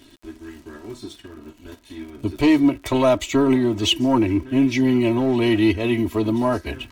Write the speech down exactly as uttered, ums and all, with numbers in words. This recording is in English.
the Greenbrier. What's this tournament meant to you? The pavement collapsed earlier this morning, injuring an old lady heading for the market.